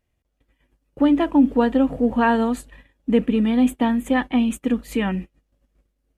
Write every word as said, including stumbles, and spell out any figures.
Cuenta con cuatro juzgados de primera instancia e instrucción.